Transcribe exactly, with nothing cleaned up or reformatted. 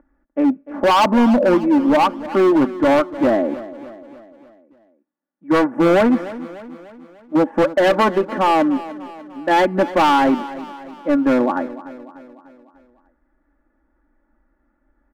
A problem or you walk through a dark day. Your voice will forever become magnified in their life.